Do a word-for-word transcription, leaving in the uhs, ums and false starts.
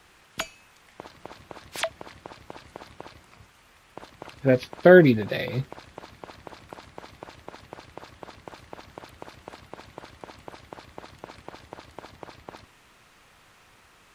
That's thirty today.